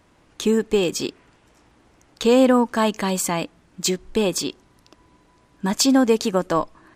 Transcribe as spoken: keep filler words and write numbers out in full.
きゅうページ、敬老会開催じゅっページ、町の出来事